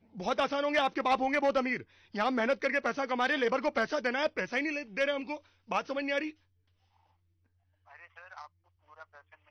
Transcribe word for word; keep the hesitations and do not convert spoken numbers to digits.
बहुत आसान होंगे, आपके बाप होंगे बहुत अमीर, यहां मेहनत करके पैसा कमा रहे, लेबर को पैसा देना है, पैसा ही नहीं दे रहे हमको, बात समझ नहीं आ रही। अरे सर आपको पूरा पैसा